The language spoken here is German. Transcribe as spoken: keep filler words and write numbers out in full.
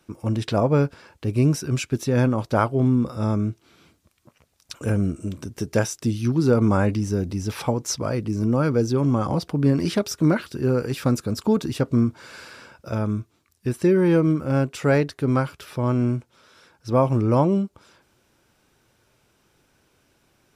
Und ich glaube, da ging es im Speziellen auch darum, ähm, ähm, dass die User mal diese, diese V zwei, diese neue Version mal ausprobieren. Ich habe es gemacht, ich fand es ganz gut. Ich habe einen ähm, Ethereum-Trade äh, gemacht von, es war auch ein Long,